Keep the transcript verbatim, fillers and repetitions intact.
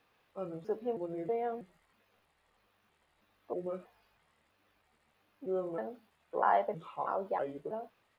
可能是骗我女这样懂吗เรื่องนั้นกลายเป็นข่าวใหญ่ไปแล้ว